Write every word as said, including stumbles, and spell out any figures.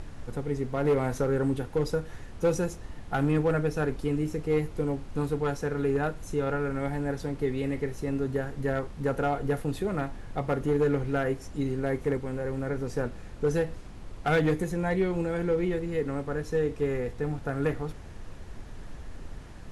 puestos principales y van a desarrollar muchas cosas. Entonces a mí me pone a pensar, ¿quién dice que esto no, no se puede hacer realidad si ahora la nueva generación que viene creciendo ya ya ya, traba, ya funciona a partir de los likes y dislikes que le pueden dar en una red social? Entonces, a ver, yo este escenario una vez lo vi, yo dije, no me parece que estemos tan lejos.